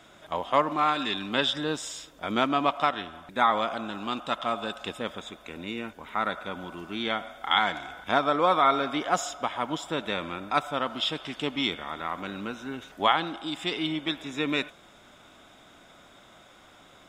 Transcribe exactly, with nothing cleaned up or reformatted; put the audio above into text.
أو حرمة للمجلس أمام مقره بدعوى أن المنطقة ذات كثافة سكانية وحركة مرورية عالية. هذا الوضع الذي أصبح مستداما أثر بشكل كبير على عمل المجلس وعن إيفائه بالتزاماته.